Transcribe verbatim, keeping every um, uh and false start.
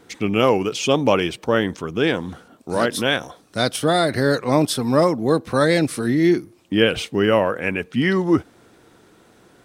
to know that somebody is praying for them right that's, now. That's right. Here at Lonesome Road, we're praying for you. Yes, we are. And if you